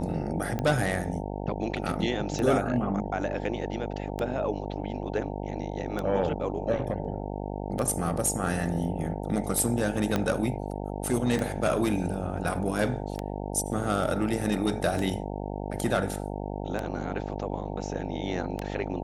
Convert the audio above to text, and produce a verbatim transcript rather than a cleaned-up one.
إمم، باحبها يعني. طب ممكن تدّيني آمم، أمثلة دول على أهم عامةً. على أغاني قديمة بتحبها أو مطربين قُدام؟ يعني يا إما المطرب أو آه، آه الأغنية. طبعًا. باسمع باسمع يعني أم كلثوم ليها أغاني جامدة أوي، وفي أغنية باحبها أوي ل لعبد الوهاب اسمها قالوا لي هاني الوِد عليه، أكيد عارفها. لأ أنا عارفها طبعًا، بس يعني إيه، يعني أنت خارج من